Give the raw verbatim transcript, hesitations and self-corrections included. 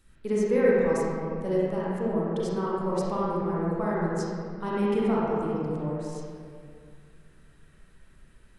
It is very possible that if that form does not correspond with my requirements, I may give up a legal divorce.